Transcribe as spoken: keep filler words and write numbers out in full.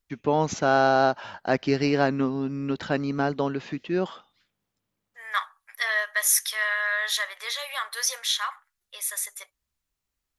Tu penses à acquérir un, au- autre animal dans le futur? Non, euh, parce que j'avais déjà eu un deuxième chat et ça s'était